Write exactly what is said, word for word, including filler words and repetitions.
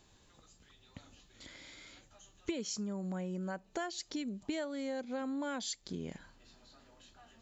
песня у моей наташки белые ромашки